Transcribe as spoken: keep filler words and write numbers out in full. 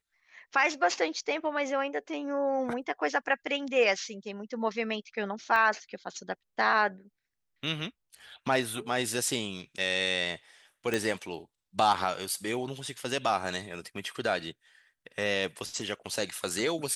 Faz bastante tempo, mas eu ainda tenho muita coisa para aprender, assim, tem muito movimento que eu não faço, que eu faço adaptado. Uhum. Mas, mas assim, é, por exemplo, barra, eu, eu não consigo fazer barra, né? Eu não tenho muita dificuldade. É, você já consegue fazer ou você